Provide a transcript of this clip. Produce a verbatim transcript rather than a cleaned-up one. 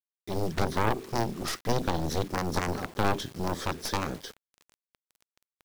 In gewölbten Spiegeln sieht man sein Abbild nur verzerrt.